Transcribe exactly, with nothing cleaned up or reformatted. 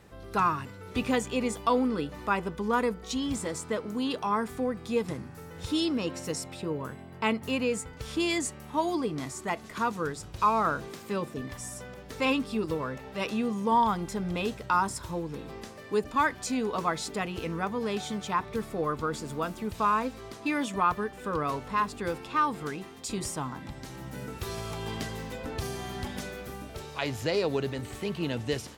God, because it is only by the blood of Jesus that we are forgiven. He makes us pure, and it is His holiness that covers our filthiness. Thank you, Lord, that you long to make us holy. With part two of our study in Revelation chapter four, verses one through five, here's Robert Furrow, pastor of Calvary, Tucson. Isaiah would have been thinking of this